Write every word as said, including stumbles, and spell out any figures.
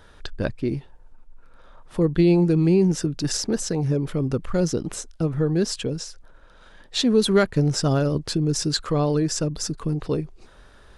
to Becky for being the means of dismissing him from the presence of her mistress, she was reconciled to Missus Crawley subsequently.